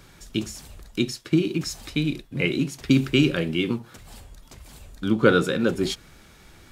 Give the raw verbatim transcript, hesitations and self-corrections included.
X, XP, XP, nee, X P P eingeben. Luca, das ändert sich.